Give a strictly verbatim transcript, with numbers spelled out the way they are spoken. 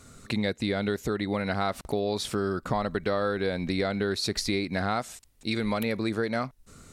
Looking at the under thirty-one and a half goals for Connor Bedard and the under sixty-eight and a half. Even money, I believe, right now.